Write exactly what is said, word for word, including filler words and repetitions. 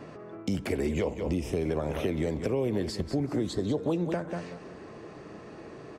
Y creyó, dice el Evangelio, entró en el sepulcro y se dio cuenta